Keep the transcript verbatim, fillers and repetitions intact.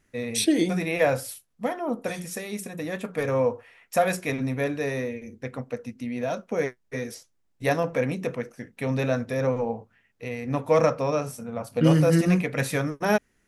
Eh, tú Sí, dirías, bueno, treinta y seis, treinta y ocho, pero sabes que el nivel de, de competitividad, pues, ya no permite pues, que, que un delantero eh, no corra todas las pelotas, tiene ujú, que presionar.